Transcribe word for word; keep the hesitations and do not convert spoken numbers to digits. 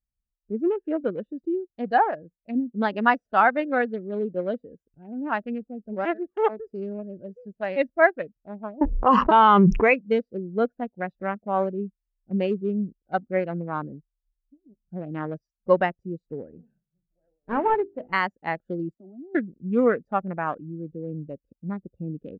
Doesn't it feel delicious to you? It does. And like, am I starving or is it really delicious? I don't know. I think it's like the right too, and it's just like it's perfect. Uh-huh. um, great dish. It looks like restaurant quality. Amazing upgrade on the ramen. All right, now let's go back to your story. I wanted to ask actually. So when you were, you were talking about you were doing the not the candy cake,